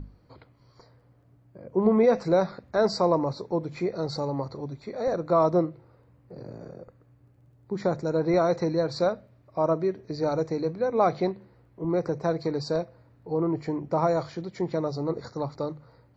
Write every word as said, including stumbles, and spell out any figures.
Ümumiyyətlə, ən salamatı odur ki, ən salamatı odur ki, əgər qadın e, bu şərtlərə riayət eləyərsə, ara bir ziyarət eləyə bilər, lakin ümumiyyətlə tərk eləsə, onun üçün daha yaxşıdır, çünki ən azından ixtilafdan